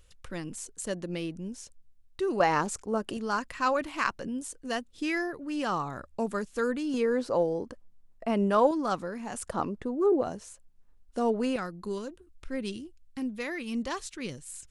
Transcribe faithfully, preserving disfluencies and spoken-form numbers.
Prince, said the maidens. "Do ask Lucky Luck how it happens that here we are, over thirty years old, and no lover has come to woo us, though we are good, pretty, and very industrious."